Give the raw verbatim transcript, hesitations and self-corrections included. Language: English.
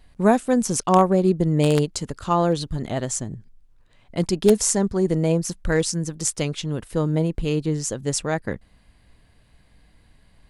Reference has already been made to the callers upon Edison, and to give simply the names of persons of distinction would fill many pages of this record.